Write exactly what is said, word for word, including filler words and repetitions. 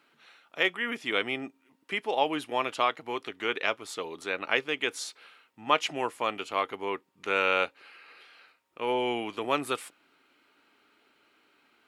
I agree with you. I mean, people always want to talk about the good episodes, and I think it's much more fun to talk about the, oh, the ones that